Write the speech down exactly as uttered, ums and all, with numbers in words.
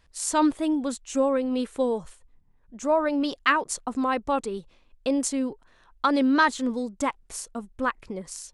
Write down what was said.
Something was drawing me forth, drawing me out of my body into unimaginable depths of blackness.